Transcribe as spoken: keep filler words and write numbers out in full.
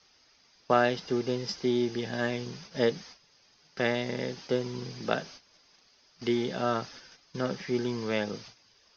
five students stay behind at Paddington but they are not feeling well